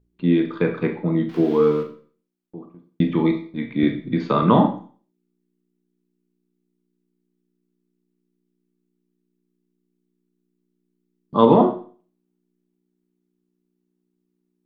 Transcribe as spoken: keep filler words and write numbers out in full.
qui est très très connu pour, euh, pour tout ce qui est touristique et, et ça, non? Ah bon?